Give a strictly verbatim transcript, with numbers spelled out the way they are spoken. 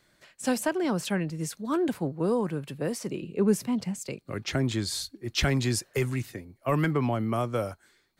So suddenly I was thrown into this wonderful world of diversity. It was fantastic. It changes, it changes everything. I remember my mother